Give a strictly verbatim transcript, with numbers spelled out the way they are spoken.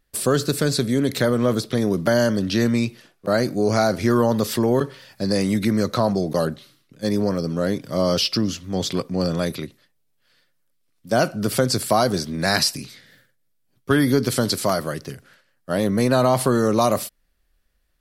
First defensive unit, Kevin Love is playing with Bam and Jimmy, right? We'll have Hero on the floor, and then you give me a combo guard, any one of them, right? Uh, Struz, most more than likely. That defensive five is nasty. Pretty good defensive five right there, right? It may not offer a lot of